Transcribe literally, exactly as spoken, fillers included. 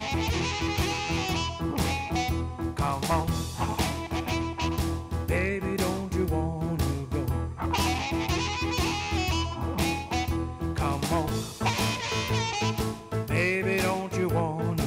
Come on, baby, don't you wanna go? Come on, baby, don't you wanna